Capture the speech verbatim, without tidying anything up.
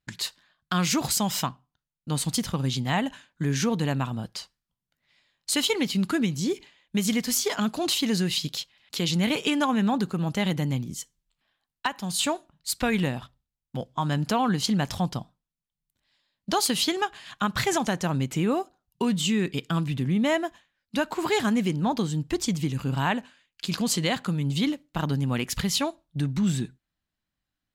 Un jour sans fin, dans son titre original, Le jour de la marmotte. Ce film est une comédie, mais il est aussi un conte philosophique qui a généré énormément de commentaires et d'analyses. Attention, spoiler. Bon, en même temps, le film a trente ans. Dans ce film, un présentateur météo, odieux et imbu de lui-même, doit couvrir un événement dans une petite ville rurale qu'il considère comme une ville, pardonnez-moi l'expression, de bouseux.